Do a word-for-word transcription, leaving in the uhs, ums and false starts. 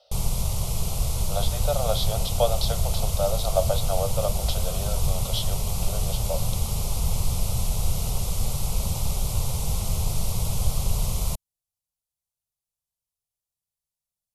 Les dites relacions poden ser consultades en la pàgina web de la Conselleria d'Educació, Cultura i Esport.